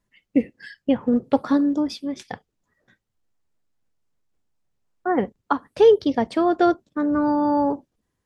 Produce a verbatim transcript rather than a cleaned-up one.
いや、ほんと感動しました。はい。あ、天気がちょうど、あのー